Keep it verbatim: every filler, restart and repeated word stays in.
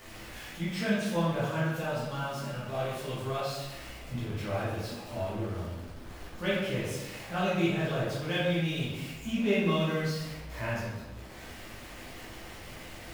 You transformed one hundred thousand miles and a body full of rust into a drive that's all your own. Brake kits, L E D headlights, whatever you need. eBay Motors has it.